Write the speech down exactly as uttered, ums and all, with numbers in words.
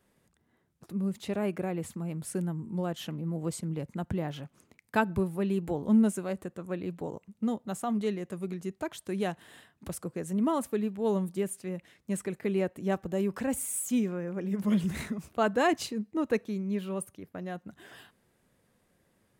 Мы вчера играли с моим сыном младшим, ему восемь лет, на пляже. Как бы в волейбол. Он называет это волейболом. Ну, на самом деле это выглядит так, что я, поскольку я занималась волейболом в детстве несколько лет, я подаю красивые волейбольные подачи, ну, такие не жесткие, понятно.